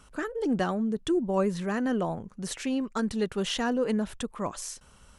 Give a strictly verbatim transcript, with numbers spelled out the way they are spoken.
Scrambling down, the two boys ran along the stream until it was shallow enough to cross.